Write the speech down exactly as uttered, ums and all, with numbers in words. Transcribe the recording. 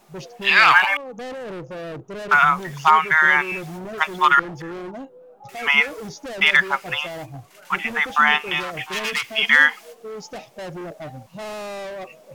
باش تكون yeah, ضروري فالدراري خدموا بزاف والدراري ولاد الناس اللي عندهم زوينه تقاتلوا يستاهلوا هذه الوقت صراحه. What do you think, brand new community theater? يستحق هذه الوقت.